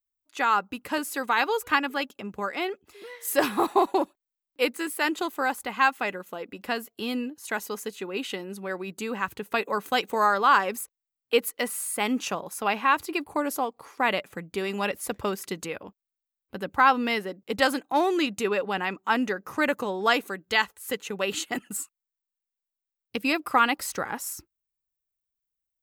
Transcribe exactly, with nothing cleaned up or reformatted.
job because survival is kind of like important. So it's essential for us to have fight or flight because in stressful situations where we do have to fight or flight for our lives, it's essential. So I have to give cortisol credit for doing what it's supposed to do. But the problem is it, it doesn't only do it when I'm under critical life or death situations. If you have chronic stress,